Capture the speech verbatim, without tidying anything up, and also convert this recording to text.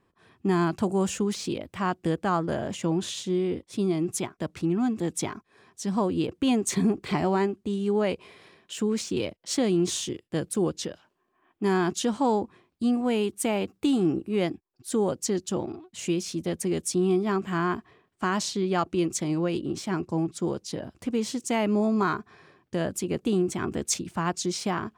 那透过书写，他得到了雄狮新人奖的评论的奖，之后也变成台湾第一位书写摄影史的作者。那之后因为在电影院做这种学习的这个经验，让他发誓要变成一位影像工作者，特别是在 M O M A 的这个电影奖的启发之下，